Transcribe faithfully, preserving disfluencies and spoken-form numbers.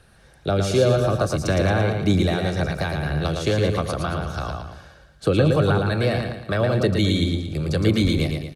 เราเชื่อว่าเขาตัดสินใจได้ดีแล้วในสถานการณ์นั้นเราเชื่อในความสามารถของเขาส่วนเรื่องผลลัพธ์นั้นเนี่ยแม้ว่ามันจะดีหรือมันจะไม่ดีเนี่ย